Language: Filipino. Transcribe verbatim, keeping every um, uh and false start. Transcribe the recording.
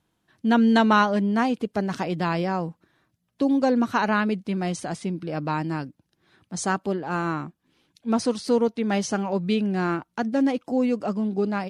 Namnamaen na iti panakaidayaw. Tunggal makaaramid ti maysa a simple abanag. Masapol a, ah, masursuro ti maysa nga ubing nga, adda na ikuyog agungguna